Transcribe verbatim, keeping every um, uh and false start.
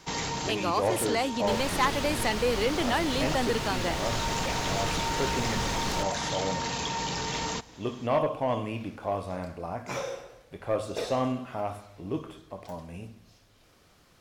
எங்க ஆபீஸ்ல இனிமே சாட்டர்டே சண்டே ரெண்டு நாள் லீவ் தந்திருக்காங்க. Look not upon me because I am black, because the sun hath looked upon me.